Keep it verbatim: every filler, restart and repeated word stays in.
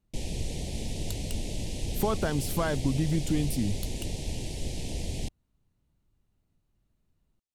four times five go give you twenty.